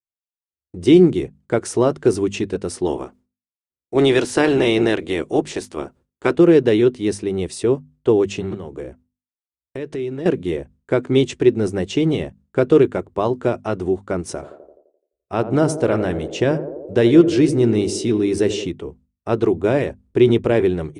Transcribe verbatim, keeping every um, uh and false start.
Деньги, как сладко звучит это слово. Универсальная энергия общества, которая дает, если не все, то очень многое. Это энергия, как меч предназначения, который как палка о двух концах. Одна сторона меча дает жизненные силы и защиту, а другая, при неправильном